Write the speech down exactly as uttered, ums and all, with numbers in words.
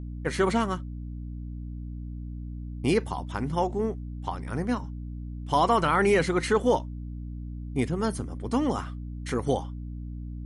也吃不上啊。你跑蟠桃宫，跑娘娘庙，跑到哪儿你也是个吃货，你他妈怎么不动啊，吃货？